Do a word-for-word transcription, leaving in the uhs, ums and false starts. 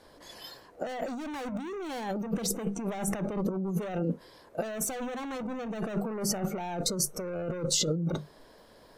E mai bine din perspectiva asta pentru guvern? Sau era mai bine dacă acolo se afla acest Rothschild?